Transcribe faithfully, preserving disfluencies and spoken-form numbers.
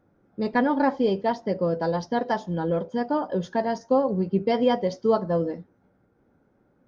Mekanografia ikasteko eta lastertasuna lortzeko euskarazko Wikipedia testuak daude.